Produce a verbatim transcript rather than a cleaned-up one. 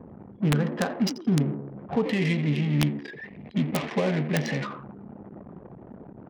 Il resta estimé, protégé des jésuites qui parfois le placèrent.